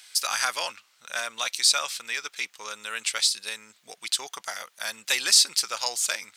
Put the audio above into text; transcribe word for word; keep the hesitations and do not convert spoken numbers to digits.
that I have on, um, like yourself and the other people, and they're interested in what we talk about, and they listen to the whole thing.